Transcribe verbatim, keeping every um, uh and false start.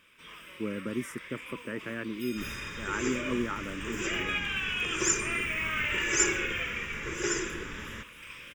وباريس الكفه بتاعتها يعني ايه مش عاليه قوي على الانتر يعني.